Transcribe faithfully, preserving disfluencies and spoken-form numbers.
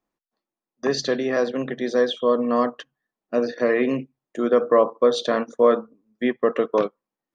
This study has been criticized for not adhering to the proper Stanford V protocol.